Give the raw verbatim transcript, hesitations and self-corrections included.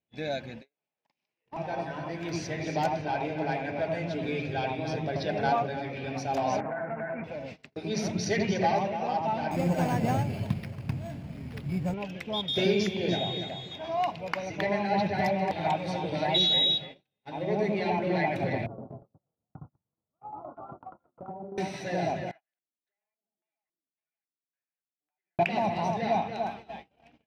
दे आगे दे इस सेट के बाद खिलाड़ियों को लाइन अप करते हैं, चूंकि खिलाड़ियों से परिचय प्राप्त करेंगे डीएम साहब। तो इस सेट के बाद आप तेईस अनुरोध है कि आप लोग लाइन अप करें।